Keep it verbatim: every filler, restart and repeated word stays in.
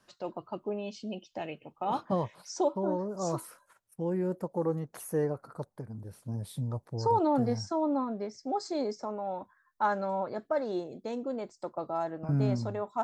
人が確認しに来たりとか、あ、そうそう、そあ、そそういうところに規制がかかってるんですね、シンガポールそうなんです、って。そうなんです。もし、その、あの、やっぱりデング熱とかがあるので、それうん、を発